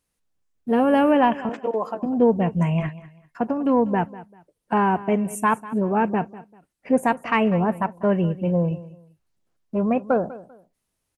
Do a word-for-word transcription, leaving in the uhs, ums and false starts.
แล้วแล้วเวลาเขาดูเขาต้องดูแบบไหนอ่ะเขาต้องดูแบบอ่าเป็นซับหรือว่าแบบคือซับไทยหรือว่าซับเกาหลีไปเลยหรือไม่เปิด